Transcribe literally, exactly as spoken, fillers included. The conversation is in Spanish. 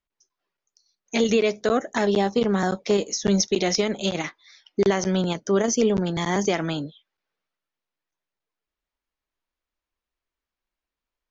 El director había afirmado que su inspiración era "las miniaturas iluminadas de Armenia".